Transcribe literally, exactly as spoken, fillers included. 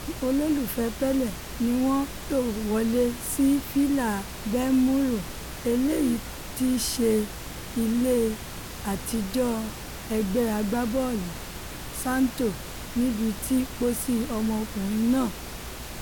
olólùfẹ́ Pelé ni wọ́n tò wọlé sí Villa Belmiro, eléyìí tíí ṣe ilé àtijọ́ ẹgbẹ́ agbábọ́ọ̀lù Santos, níbi tí pósí ọmọkùnrin náà